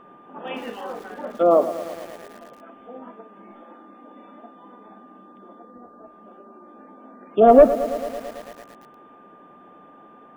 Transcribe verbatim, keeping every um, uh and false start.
Um, yeah, let's